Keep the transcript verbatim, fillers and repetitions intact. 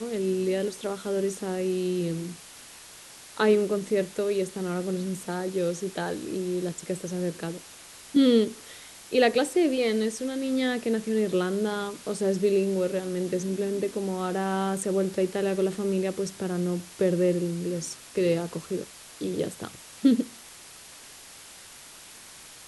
¿no? El Día de los Trabajadores hay, hay un concierto y están ahora con los ensayos y tal, y la chica está se ha acercado. Mm. Y la clase bien, es una niña que nació en Irlanda, o sea, es bilingüe realmente, simplemente como ahora se ha vuelto a Italia con la familia, pues para no perder el inglés que ha cogido. Y ya está.